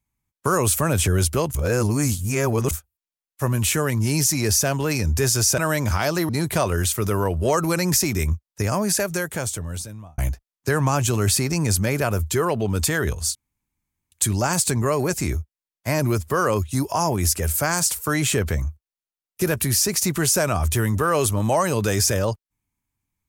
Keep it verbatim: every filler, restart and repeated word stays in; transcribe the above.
Burrow's furniture is built for from ensuring easy assembly and disassembling highly new colors for their award-winning seating. They always have their customers in mind. Their modular seating is made out of durable materials to last and grow with you. And with Burrow, you always get fast, free shipping. Get up to sixty percent off during Burrow's Memorial Day sale